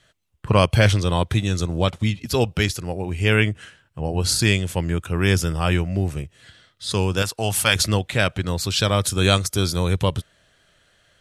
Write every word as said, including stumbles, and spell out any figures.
put our passions and our opinions on what we, it's all based on what we're hearing and what we're seeing from your careers and how you're moving. So that's all facts, no cap, you know. So shout out to the youngsters, you know, hip hop